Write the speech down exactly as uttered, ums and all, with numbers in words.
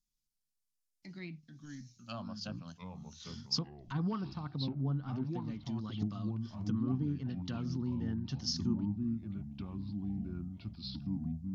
Agreed. Agreed. Oh, most definitely. Oh, most definitely. So I want to talk about so one other thing I do like about the movie, and it does lean into the Scooby. And it does lean into the Scooby.